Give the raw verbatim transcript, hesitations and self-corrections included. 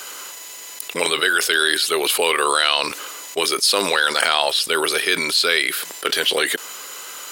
One of the bigger theories that was floated around was that somewhere in the house there was a hidden safe, potentially